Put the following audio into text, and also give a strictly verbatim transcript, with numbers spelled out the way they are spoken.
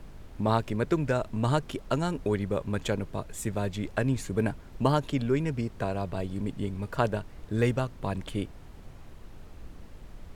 ꯃꯍꯥꯛꯀꯤ ꯃꯇꯨꯡꯗ ꯃꯍꯥꯛꯀꯤ ꯑꯉꯥꯡ ꯑꯣꯏꯔꯤꯕ ꯃꯆꯥꯅꯨꯄꯥ ꯁꯤꯚꯥꯖꯤ ꯑꯅꯤꯁꯨꯕꯅ ꯃꯍꯥꯛꯀꯤ ꯂꯣꯏꯅꯕꯤ ꯇꯥꯔꯥꯕꯥꯏꯒꯤ ꯃꯤꯠꯌꯦꯡ ꯃꯈꯥꯗ ꯂꯩꯕꯥꯛ ꯄꯥꯟꯈꯤ꯫